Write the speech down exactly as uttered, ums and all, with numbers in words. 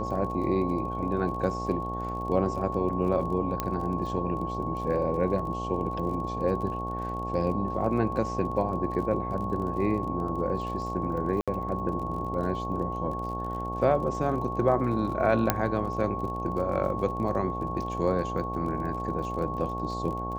ساعات ايه يخلينا نكسل، وانا ساعات اقول له لا بقول لك انا عندي شغل، مش مش راجع من الشغل كمان مش قادر، فاهمني؟ فقعدنا نكسل بعض كده لحد ما ايه ما بقاش في استمرارية، لحد ما بقناش نروح خالص. فبس انا كنت بعمل اقل حاجة، مثلا كنت ب- بتمرن في البيت شوية شوية تمرينات كده، شوية ضغط الصبح،